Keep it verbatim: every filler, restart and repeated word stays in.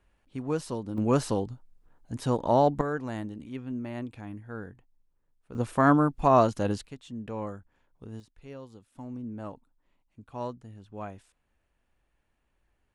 He whistled and whistled until all birdland and even mankind heard, for the farmer paused at his kitchen door with his pails of foaming milk and called to his wife.